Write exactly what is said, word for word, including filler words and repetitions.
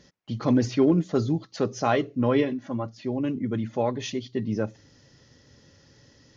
Die Kommission versucht zurzeit, neue Informationen über die Vorgeschichte dieser